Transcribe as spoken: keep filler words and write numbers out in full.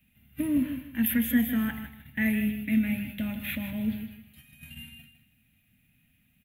Oh, at first I thought I made my dog fall.